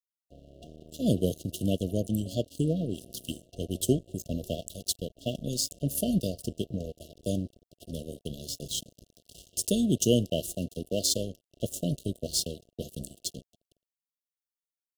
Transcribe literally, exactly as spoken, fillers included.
Hi, welcome to another Revenue Hub Who Are We interview, where we talk with one of our expert partners and find out a bit more about them and their organisation. Today we're joined by Franco Grasso of Franco Grasso Revenue Team.